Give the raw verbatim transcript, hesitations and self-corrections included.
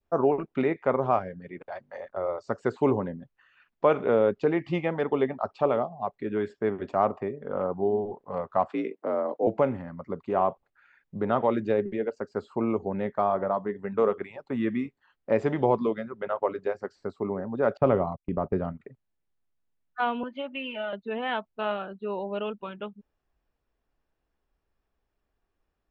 Role play कर रहा है मेरी राय में सक्सेसफुल होने में। पर चलिए ठीक है, मेरे को लेकिन अच्छा लगा आपके जो इस पे विचार थे वो काफी ओपन है, मतलब कि आप बिना कॉलेज जाए भी अगर सक्सेसफुल होने का अगर आप एक विंडो रख रही हैं, तो ये भी ऐसे भी बहुत लोग हैं जो बिना कॉलेज जाए सक्सेसफुल हुए हैं। मुझे अच्छा लगा आपकी बातें जान के। हाँ, मुझे भी अ, जो है आपका जो ओवरऑल पॉइंट ऑफ